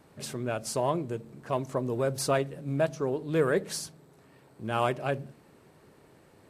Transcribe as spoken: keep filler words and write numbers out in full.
from that song that come from the website Metro Lyrics. Now, I, I,